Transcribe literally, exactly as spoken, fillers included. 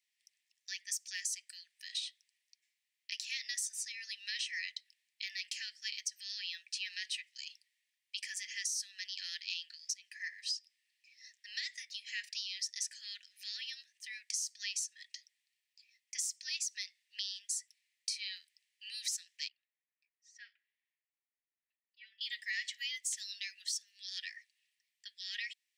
like this plastic goldfish. I can't necessarily measure it and then calculate its volume geometrically, because it has so many odd angles and curves. The method you have to use is called volume through displacement. Displacement means to move something. So, you'll need a graduated cylinder with some water. The water